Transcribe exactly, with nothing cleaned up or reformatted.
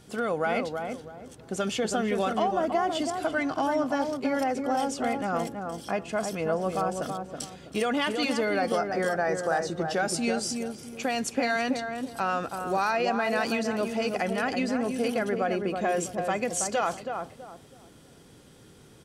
through, right? Because I'm sure some of you are going, oh my God, she's covering all of that iridized glass right now. I trust me, it'll look awesome. You don't have to use iridized glass. You could just use transparent. Um, why am I not using opaque? I'm not using opaque, everybody, because if I get stuck,